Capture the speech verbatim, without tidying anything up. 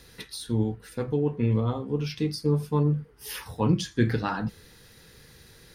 Rückzug verboten war, wurde stets nur von Front begradigt.